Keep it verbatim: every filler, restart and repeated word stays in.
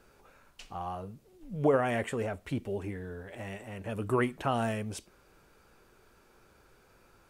uh, where I actually have people here and, and have a great time.